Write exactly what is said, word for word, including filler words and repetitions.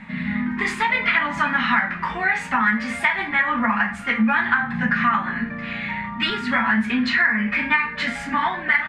The seven petals on the harp correspond to seven metal rods that run up the column. These rods, in turn, connect to small metal